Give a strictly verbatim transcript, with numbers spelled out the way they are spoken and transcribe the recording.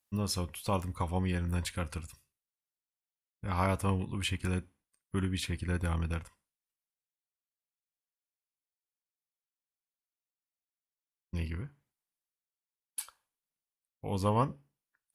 Nasıl tutardım, kafamı yerinden çıkartırdım. Ve hayatıma mutlu bir şekilde, böyle bir şekilde devam ederdim. Ne gibi? O zaman